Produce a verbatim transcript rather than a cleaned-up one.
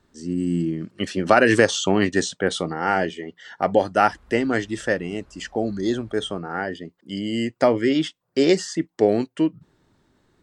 e, enfim, várias versões desse personagem, abordar temas diferentes com o mesmo personagem, e talvez esse ponto